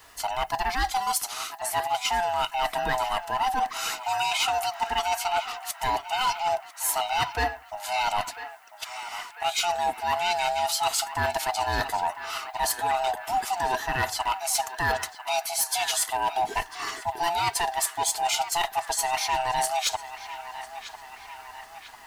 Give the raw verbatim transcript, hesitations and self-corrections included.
Подражательность завлеченную и отуманенную порывом, имеющим вид добродетели, в толпе он слепо верит. Причины уклонения не у всех сектантов одинаковы. Раскольник буквенного характера и сектант пиетистического духа уклоняются от господствующей церкви по совершенно различным